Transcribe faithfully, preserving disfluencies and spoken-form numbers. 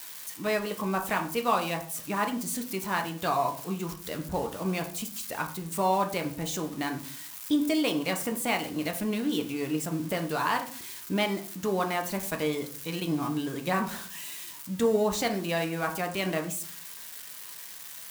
vad jag ville komma fram till var ju att jag hade inte suttit här idag och gjort en podd om jag tyckte att du var den personen, inte längre, jag ska inte säga längre, för nu är du ju liksom den du är. Men då när jag träffade dig i Lingonligan, då kände jag ju att jag det enda visste